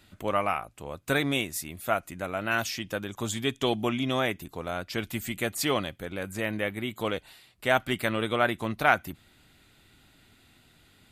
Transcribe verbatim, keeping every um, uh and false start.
Poralato. A tre mesi, infatti, dalla nascita del cosiddetto bollino etico, la certificazione per le aziende agricole che applicano regolari contratti